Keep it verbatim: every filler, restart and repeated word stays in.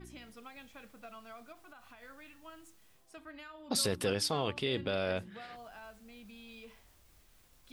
him, so I'm not gonna try to put that on there. I'll go for the higher rated ones. So for now, we'll oh, c'est intéressant, ok, bah...